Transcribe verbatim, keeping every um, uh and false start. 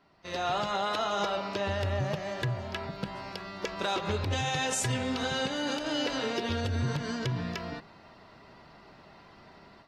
प्रभु कै सिमरन